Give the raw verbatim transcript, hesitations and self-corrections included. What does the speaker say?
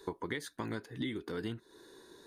Euroopa keskpangad liigutavad int-